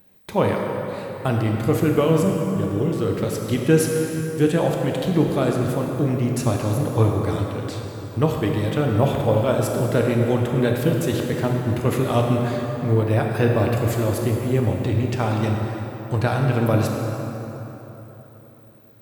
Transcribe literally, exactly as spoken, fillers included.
Teuer. An den Trüffelbörsen, jawohl, so etwas gibt es, wird er oft mit Kilopreisen von um die zweitausend Euro gehandelt. Noch begehrter, noch teurer ist unter den rund hundertvierzig bekannten Trüffelarten nur der Alba-Trüffel aus dem Piemont in Italien, unter anderem weil es